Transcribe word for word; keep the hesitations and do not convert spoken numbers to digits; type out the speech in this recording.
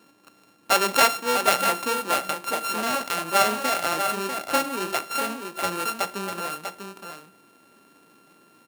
But exactly that motive was exceptional and warranted a significant reduction in the starting point.